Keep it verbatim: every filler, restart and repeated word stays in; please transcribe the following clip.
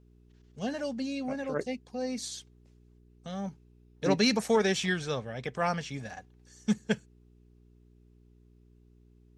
When it'll be, when That's it'll right. take place, well, it'll be before this year's over. I can promise you that.